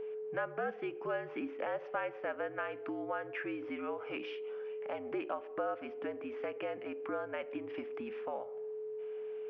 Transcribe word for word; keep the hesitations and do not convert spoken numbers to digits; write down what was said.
Number sequence is S five seven nine two one three zero H and date of birth is twenty-second April nineteen fifty-four.